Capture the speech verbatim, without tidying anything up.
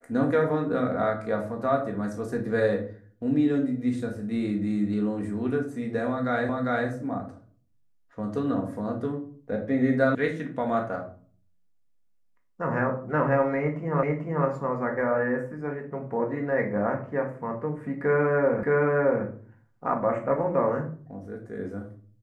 Não que a, van- a, a- que a fonte ela tire, mas se você tiver um milhão de distância de, de, de longura, se der um H S, um H S mata. Phantom não, Phantom, depende da três tiros pra matar. Não, real- não, realmente, em rela- em relação aos H S, a gente não pode negar que a Phantom fica, fica abaixo da Vandal, né? Com certeza.